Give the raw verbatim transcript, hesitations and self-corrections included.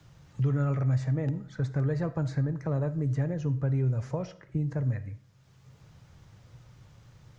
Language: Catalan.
Durant el Renaixement s'estableix el pensament que l'Edat Mitjana és un període fosc i intermedi.